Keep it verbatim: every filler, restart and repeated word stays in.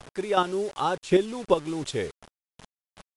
પ્રક્રિયાનું આ છેલ્લું પગલું છે.